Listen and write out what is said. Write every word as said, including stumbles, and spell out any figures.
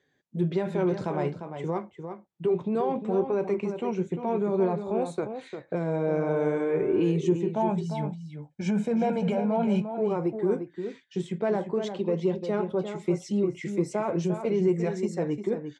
de bien faire le travail, tu vois? Donc non, pour répondre à ta question, je fais pas en dehors de la France, heu et je fais pas en visio. Je fais même également les cours avec eux. Je suis pas la coach qui va dire: «Tiens, toi tu fais ci ou tu fais ça». Je fais les exercices avec eux.